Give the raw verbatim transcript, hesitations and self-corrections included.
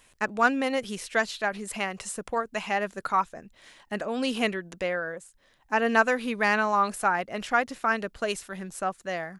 At one minute he stretched out his hand to support the head of the coffin, and only hindered the bearers. At another he ran alongside and tried to find a place for himself there.